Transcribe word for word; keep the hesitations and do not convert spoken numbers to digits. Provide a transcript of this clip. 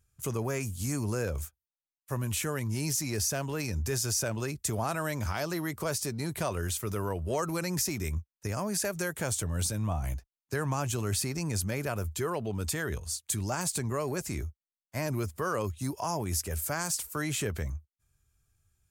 for the way you live. From ensuring easy assembly and disassembly to honoring highly requested new colors for their award-winning seating, they always have their customers in mind. Their modular seating is made out of durable materials to last and grow with you. And with Burrow, you always get fast, free shipping.